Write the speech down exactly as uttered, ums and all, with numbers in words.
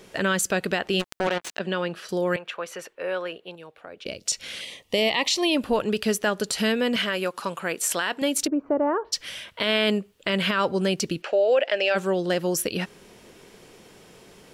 and I spoke about the importance of knowing flooring choices early in your project. They're actually important because they'll determine how your concrete slab needs to be set out and, and how it will need to be poured and the overall levels that you have